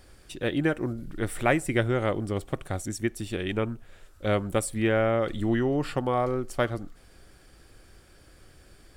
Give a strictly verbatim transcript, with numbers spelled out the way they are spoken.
erinnert und äh, fleißiger Hörer unseres Podcasts ist, wird sich erinnern, ähm, dass wir Jojo schon mal zweitausend